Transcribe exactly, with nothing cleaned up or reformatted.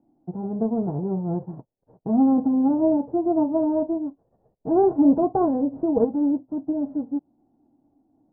他们都会买六合彩，然后呢，他们哎呀，天线宝宝来了，天线，然后很多大人去围着一部电视机。